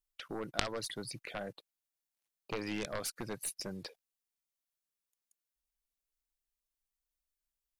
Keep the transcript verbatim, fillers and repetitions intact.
und Arbeitslosigkeit, der sie ausgesetzt sind.